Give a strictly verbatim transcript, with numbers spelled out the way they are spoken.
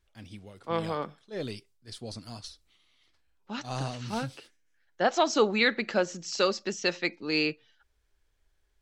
and he woke me uh-huh. up. Clearly, this wasn't us. What um, the fuck? That's also weird because it's so specifically